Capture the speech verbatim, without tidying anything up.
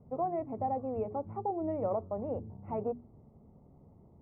물건을 배달하기 위해서 차고문을 열었더니 달기